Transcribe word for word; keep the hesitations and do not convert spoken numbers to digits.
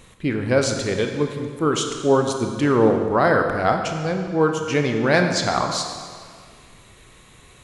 Peter hesitated, looking first towards the dear old briar patch and then towards Jenny Wren's house.